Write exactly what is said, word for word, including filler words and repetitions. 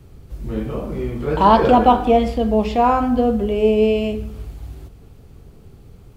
Mais non, il est ah, qui appartient à ce beau champ de blé.